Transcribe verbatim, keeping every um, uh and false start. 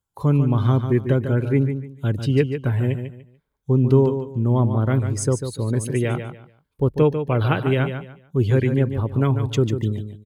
ᱠᱷᱚᱱ ᱢᱟᱦᱟ ᱵᱤᱨᱫᱟᱹᱜᱟᱲ ᱨᱤᱧ ᱟᱨᱡᱤᱭᱮᱫ ᱛᱟᱦᱮᱸ ᱩᱱᱫᱚ ᱱᱚᱶᱟ ᱢᱟᱨᱟᱝ ᱦᱤᱥᱟᱹᱵ ᱥᱟᱬᱮᱥ ᱨᱮᱭᱟᱜ ᱯᱚᱛᱚᱵ ᱯᱟᱲᱦᱟᱜ ᱨᱮᱭᱟᱜ ᱩᱭᱦᱟᱹᱨ ᱤᱧᱮ ᱵᱷᱟᱵᱽᱱᱟ ᱦᱚᱪᱚ ᱞᱤᱫᱤᱧᱟ ᱾